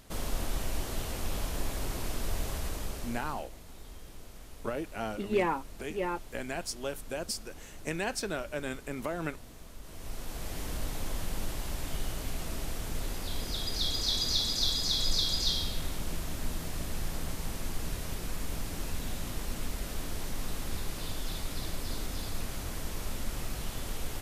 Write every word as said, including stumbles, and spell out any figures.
now, right? Uh, yeah, I mean, they, yeah. And that's left. That's the, and that's in a in an environment.